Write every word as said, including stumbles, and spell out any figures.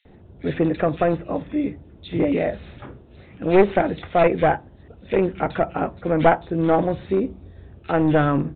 within the confines of the G I S. And we're satisfied that things are, are coming back to normalcy, and um,